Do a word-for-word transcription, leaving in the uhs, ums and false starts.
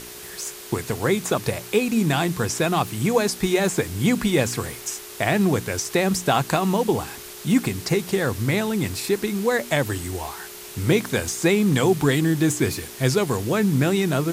With the rates up to eighty-nine percent off U S P S and U P S rates. And with the Stamps dot com mobile app, you can take care of mailing and shipping wherever you are. Make the same no-brainer decision as over one million other